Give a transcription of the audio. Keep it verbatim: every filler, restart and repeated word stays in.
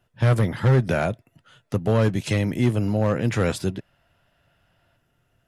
Having heard that, the boy became even more interested